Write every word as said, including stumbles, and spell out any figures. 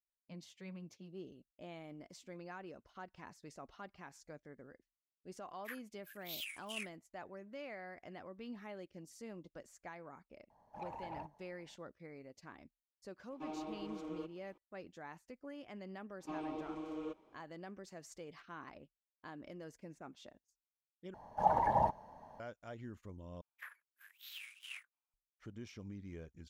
in streaming T V and streaming audio, podcasts. We saw podcasts go through the roof. We saw all these different elements that were there and that were being highly consumed, but skyrocket within a very short period of time. So COVID changed media quite drastically, and the numbers haven't dropped. Uh, the numbers have stayed high um, in those consumptions. You know, I, I hear from uh, traditional media is